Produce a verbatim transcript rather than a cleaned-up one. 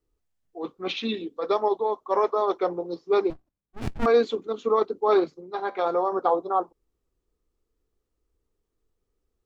وتمشيه. فده موضوع القرار ده كان بالنسبه لي كويس وفي نفس الوقت كويس، ان احنا كاهلاويه متعودين على